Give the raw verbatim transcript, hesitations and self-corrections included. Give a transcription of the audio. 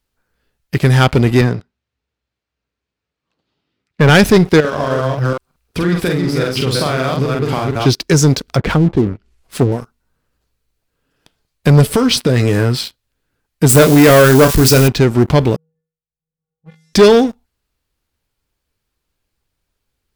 it can happen again. And I think there are three things that Josiah Lippincott just isn't accounting for. And the first thing is, is that we are a representative republic. Still